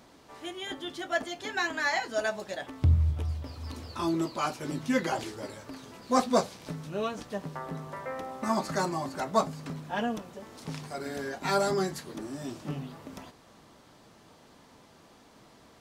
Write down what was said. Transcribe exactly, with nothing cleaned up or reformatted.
फेरि यो जुठे बच्चे के माग्न आयो झोला बोकेर? आउन पाछ नि के गाली गरे? बस बस। नमस्कार। नमस्कार नमस्कार बस। आराम हुन्छ? अरे आरामै छु नि।